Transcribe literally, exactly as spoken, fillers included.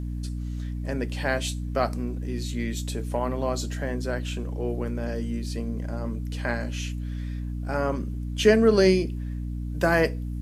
and the cash button is used to finalize a transaction or when they're using um, cash. Um, generally, they